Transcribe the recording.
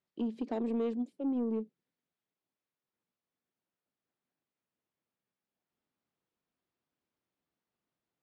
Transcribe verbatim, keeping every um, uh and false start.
e ficámos mesmo família.